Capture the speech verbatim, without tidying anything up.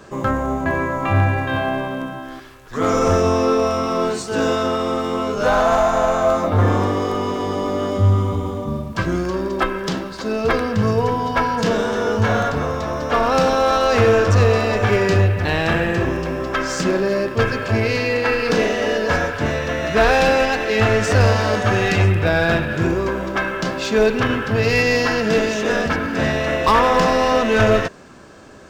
Cruise to the moon. Cruise to the moon. Buy a ticket and seal it with a kiss. That is something that you shouldn't miss. On a